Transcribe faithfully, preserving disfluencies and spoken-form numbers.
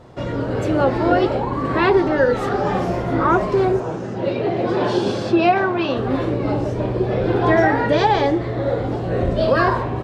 To avoid predators, often sharing their den with